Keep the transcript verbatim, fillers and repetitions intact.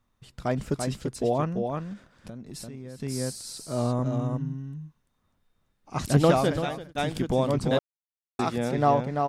dreiundvierzig, dreiundvierzig geboren. geboren. Dann ist sie jetzt, jetzt ähm, achtzig Jahre alt geboren. neunzehnhundertachtzig, genau, ja. genau.